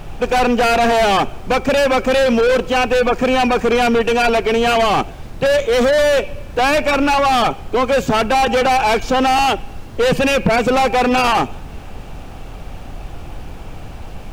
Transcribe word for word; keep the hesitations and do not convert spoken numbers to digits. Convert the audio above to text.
ਕਰਨ ਜਾ ਰਹੇ ਆ। ਵੱਖਰੇ ਵੱਖਰੇ ਮੋਰਚਿਆਂ ਤੇ ਵੱਖਰੀਆਂ ਵੱਖਰੀਆਂ ਮੀਟਿੰਗਾਂ ਲੱਗਣੀਆਂ ਵਾ ਤੇ ਇਹ ਤੈਅ करना वा क्योंकि साडा जिहड़ा एक्शन आ इसने फैसला करना